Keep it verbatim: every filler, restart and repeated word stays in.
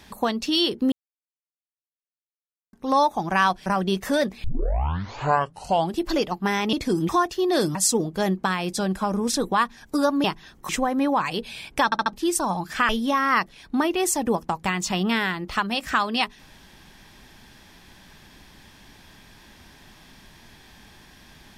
คนที่มีโลกของเราเราดีขึ้นของที่ผลิตออกมานี่ถึงข้อที่หนึ่งสูงเกินไปจนเขารู้สึกว่าเอื้อมเนี่ยช่วยไม่ไหวกับที่สองค่ะยากไม่ได้สะดวกต่อการใช้งานทำให้เขาเนี่ย